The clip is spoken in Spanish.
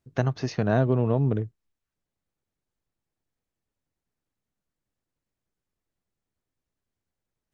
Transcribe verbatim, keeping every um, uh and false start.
tan obsesionada con un hombre.